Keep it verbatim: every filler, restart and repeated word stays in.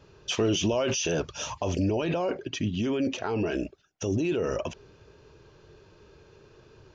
For his lordship of Knoydart to Ewan Cameron, the leader of